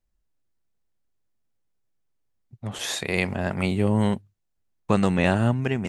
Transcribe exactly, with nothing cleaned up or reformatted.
No sé, man, a mí yo cuando me da hambre me